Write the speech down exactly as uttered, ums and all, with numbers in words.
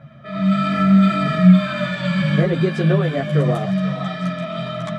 And it gets annoying after a while.